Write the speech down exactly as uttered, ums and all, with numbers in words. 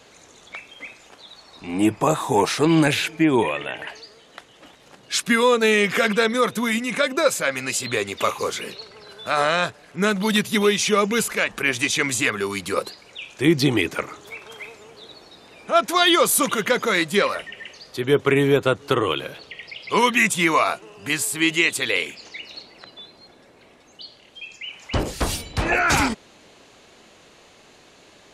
Не похож он на шпиона. Шпионы, когда мертвые, никогда сами на себя не похожи. Ага, надо будет его еще обыскать, прежде чем в землю уйдет. Ты Димитр. А твое, сука, какое дело? Тебе привет от тролля. Убить его, без свидетелей.